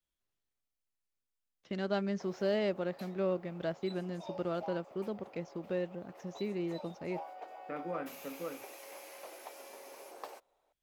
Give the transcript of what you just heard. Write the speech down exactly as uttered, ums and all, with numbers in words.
Si no, también sucede, por ejemplo, que en Brasil venden súper barata la fruta porque es súper accesible y de conseguir. Tal cual, tal cual.